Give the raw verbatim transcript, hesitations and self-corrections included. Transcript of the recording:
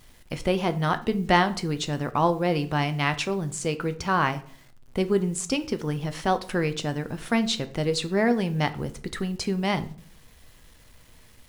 If they had not been bound to each other already by a natural and sacred tie, they would instinctively have felt for each other a friendship that is rarely met with between two men.